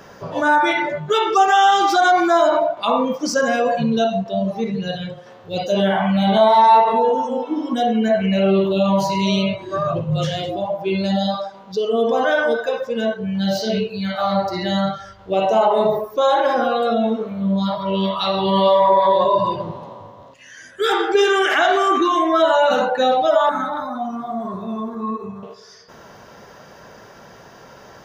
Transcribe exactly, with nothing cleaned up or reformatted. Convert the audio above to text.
آمين. ربنا ظلمنا أنفسنا وإن لم تغفر لنا وترحمنا لنكونن من الخاسرين ربنا فاغفر لنا ذنوبنا وكفر عنا سيئاتنا وتوفنا مع الأبرار رب ارحمهما كما